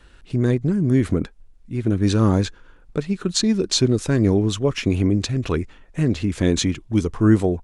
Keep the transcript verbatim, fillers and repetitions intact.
He made no movement, even of his eyes, but he could see that Sir Nathaniel was watching him intently, and, he fancied, with approval.